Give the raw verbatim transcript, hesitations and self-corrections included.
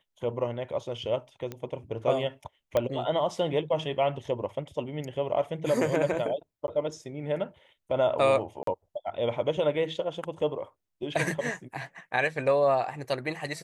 خبره هناك، اصلا اشتغلت في كذا فتره في اه. بريطانيا. فاللي هو مم. انا اصلا جاي لكم عشان يبقى عندي خبره، فانتوا طالبين مني خبره. عارف انت لما يقول لك انا عايز خبرة خمس سنين هنا، فانا و- اه. و- يا باشا انا جاي اشتغل عشان اخد خبره، مش خبره خمس سنين. عارف اللي هو احنا طالبين حديث